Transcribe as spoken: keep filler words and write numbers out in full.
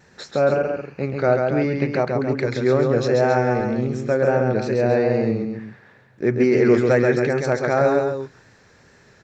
estar en cada tweet, en cada publicación, ya sea en Instagram, ya sea en, en los trailers que han sacado.